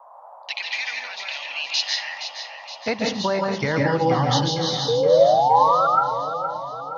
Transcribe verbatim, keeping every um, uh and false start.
The computer was no means man. It displayed terrible nonsense.